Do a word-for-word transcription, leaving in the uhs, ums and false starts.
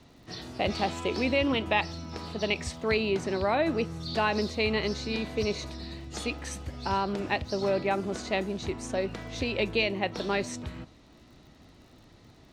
Fantastic. We then went back for the next three years in a row with Diamantina, and she finished sixth um, at the World Young Horse Championships. So she again had the most